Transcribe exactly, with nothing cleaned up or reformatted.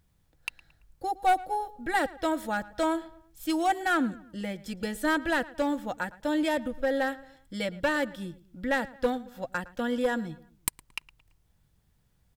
Kukoku blaatɔ̃ vɔ atɔ̃ si wonam le dzigbezã blaatɔ̃ vɔ atɔ̃lia ɖuƒe la le bagi blaatɔ̃ vɔ atɔ̃lia me.